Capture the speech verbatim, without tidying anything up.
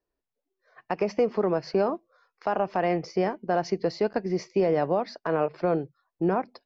Aquesta informació fa referència de la situació que existia llavors en el front nord